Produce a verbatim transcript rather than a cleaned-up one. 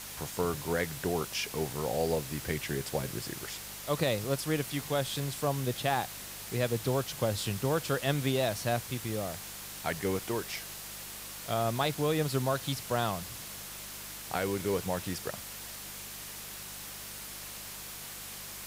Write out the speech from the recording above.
prefer Greg Dortch over all of the Patriots wide receivers. Okay, let's read a few questions from the chat. We have a Dortch question. Dortch or M V S, half P P R? I'd go with Dortch. Uh, Mike Williams or Marquise Brown? I would go with Marquise Brown.